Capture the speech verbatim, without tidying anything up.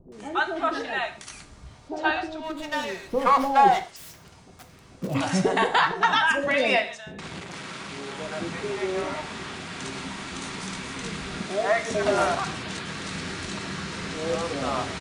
Uncross your legs. Toes towards your nose. Cross legs. That's brilliant. Excellent.